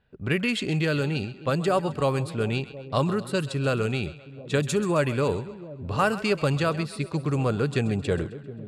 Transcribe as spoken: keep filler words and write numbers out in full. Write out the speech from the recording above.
British ఇండియాలోని పంజాబ్ ప్రావిన్స్లోని అమృత్సర్ జిల్లాలోని ఛజుల్వాడీలో భారతీయ పంజాబీ సిక్కు కుటుంబంలో జన్మించాడు.